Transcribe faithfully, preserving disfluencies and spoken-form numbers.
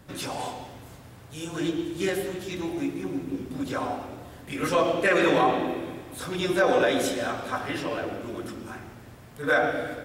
教，因为耶稣基督会永不教。比如说戴维的王，曾经在我来以前啊，他很少来我中文崇拜，对不对？